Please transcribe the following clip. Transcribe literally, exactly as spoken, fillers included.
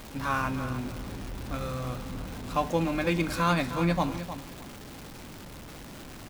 ทานเออเขากลัวมึงไม่ได้กินข้าวเห็นพวกนี้ผม